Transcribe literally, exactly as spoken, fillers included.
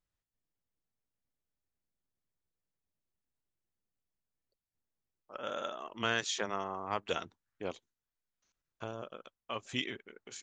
آه ماشي، انا هبدأ انا. يلا. آه في